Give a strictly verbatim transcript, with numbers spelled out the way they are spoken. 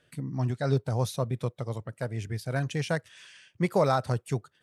mondjuk előtte hosszabbítottak, azok meg kevésbé szerencsések. Mikor láthatjuk